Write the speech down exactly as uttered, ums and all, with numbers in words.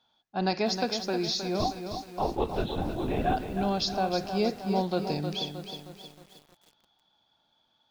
En aquesta expedició, el bot de Sant Pere no estava quiet molt de temps.